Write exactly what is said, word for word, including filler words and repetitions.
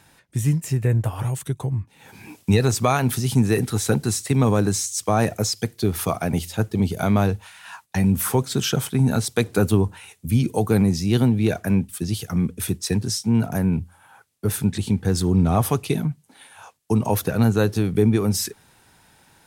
Wie sind Sie denn darauf gekommen? Ja, das war für sich ein sehr interessantes Thema, weil es zwei Aspekte vereinigt hat, nämlich einmal einen volkswirtschaftlichen Aspekt, also wie organisieren wir einen, für sich am effizientesten einen öffentlichen Personennahverkehr, und auf der anderen Seite, wenn wir uns